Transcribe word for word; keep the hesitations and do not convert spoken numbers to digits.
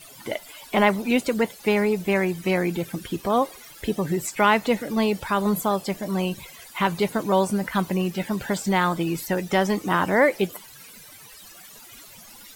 And I've used it with very, very, very different people, people who strive differently, problem solve differently, have different roles in the company, different personalities. So it doesn't matter. It's